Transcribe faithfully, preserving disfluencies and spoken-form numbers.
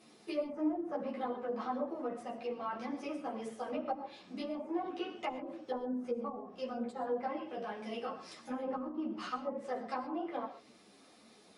BSNL सभी ग्राम प्रधानों को व्हाट्सएप के माध्यम से समय समय पर बीएसएनएल के टैरिफ प्लान सेवाओं एवं जानकारी प्रदान करेगा। उन्होंने कहा कि भारत सरकार ने ग्राम